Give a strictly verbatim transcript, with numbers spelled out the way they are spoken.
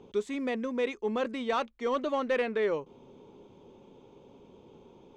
ਤੁਸੀਂ ਮੈਨੂੰ ਮੇਰੀ ਉਮਰ ਦੀ ਯਾਦ ਕਿਉਂ ਦਿਵਾਉਂਦੇ ਰਹਿੰਦੇ ਹੋ?